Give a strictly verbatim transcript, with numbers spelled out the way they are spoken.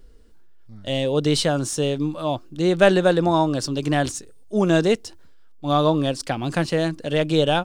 Eh, och det känns, eh, ja, det är väldigt, väldigt många gånger som det gnälls onödigt. Många gånger ska man kanske reagera